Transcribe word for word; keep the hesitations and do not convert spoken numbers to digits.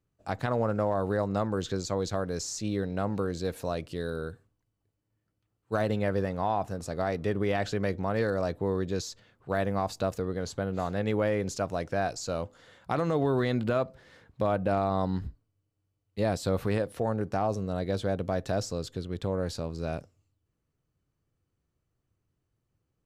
I kind of want to know our real numbers because it's always hard to see your numbers if like you're writing everything off. And it's like, all right, did we actually make money, or like were we just writing off stuff that we're going to spend it on anyway and stuff like that? So I don't know where we ended up, but um, yeah. So if we hit four hundred thousand, then I guess we had to buy Teslas because we told ourselves that.